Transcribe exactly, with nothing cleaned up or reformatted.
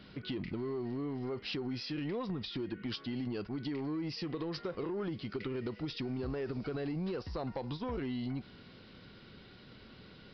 Вы, вы вообще, вы серьезно все это пишете или нет? Вы, вы, потому что ролики, которые, допустим, у меня на этом канале не сам по обзору и не...